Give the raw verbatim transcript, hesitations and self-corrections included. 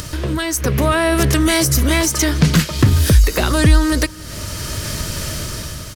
Мы с тобой в этом месте вместе. Ты говорил мне так.